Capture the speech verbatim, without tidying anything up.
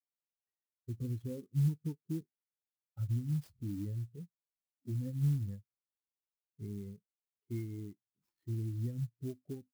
el profesor notó que había un estudiante, una niña, eh, que se veía un poco